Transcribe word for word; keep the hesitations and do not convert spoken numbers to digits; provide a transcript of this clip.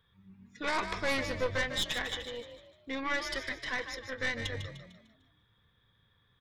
Throughout plays of revenge tragedy, numerous different types of revenge are depicted.